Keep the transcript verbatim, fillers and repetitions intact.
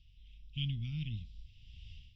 januari.